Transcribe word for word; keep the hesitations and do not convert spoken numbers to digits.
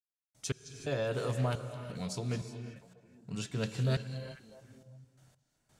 to the head of my one. So let me, I'm just gonna connect